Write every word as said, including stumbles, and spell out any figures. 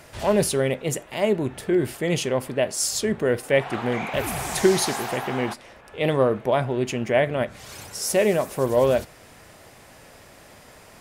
Honest Arena is able to finish it off with that super effective move. That's two super effective moves in a row by Hawlucha and Dragonite, setting up for a rollout.